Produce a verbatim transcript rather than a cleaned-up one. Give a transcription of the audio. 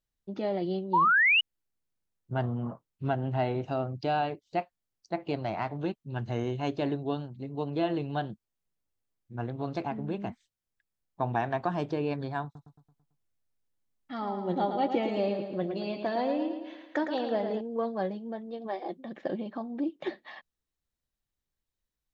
Bạn chơi là game gì? mình mình thì thường chơi chắc chắc game này ai cũng biết, mình thì hay chơi Liên Quân, Liên Quân với Liên Minh, mà Liên Quân chắc ai cũng biết à. Ừm, Còn bạn bạn có hay chơi game gì không? Không, mình không có chơi game, mình nghe tới có nghe về Liên Quân và Liên Minh nhưng mà thật sự thì không biết.